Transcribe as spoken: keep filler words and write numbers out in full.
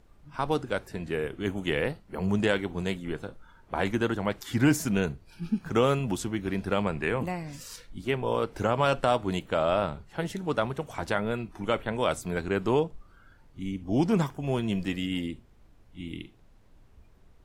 하버드 같은 이제 외국의 명문 대학에 보내기 위해서 말 그대로 정말 기를 쓰는 그런 모습을 그린 드라마인데요. 네. 이게 뭐 드라마다 보니까 현실보다는 좀 과장은 불가피한 것 같습니다. 그래도 이 모든 학부모님들이 이